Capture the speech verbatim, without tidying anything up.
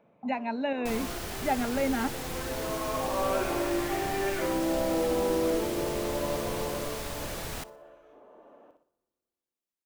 อย่างงั้นเลย อย่างงั้นเลยนะ